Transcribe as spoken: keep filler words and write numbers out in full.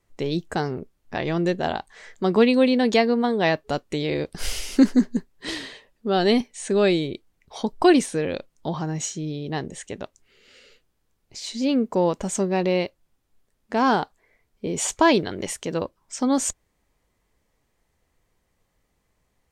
って一巻から読んでたら、まあゴリゴリのギャグ漫画やったっていうまあね、すごいほっこりするお話なんですけど、主人公黄昏が、えー、スパイなんですけど、そのス